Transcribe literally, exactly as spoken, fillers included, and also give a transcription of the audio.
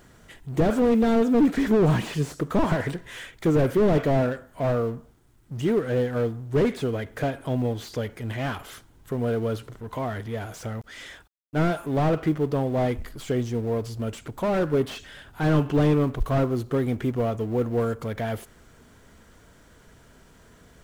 Definitely not as many people watch as Picard, because I feel like our our viewer our rates are like cut almost like in half from what it was with Picard. Yeah, so not a lot of people don't like Strange New Worlds as much as Picard, which I don't blame them. Picard was bringing people out of the woodwork. Like I've